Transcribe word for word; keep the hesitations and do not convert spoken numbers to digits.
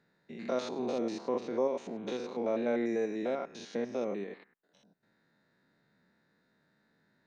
Ikastasun bizkortzeko funtsezko baliabide dira eskaintza horiek.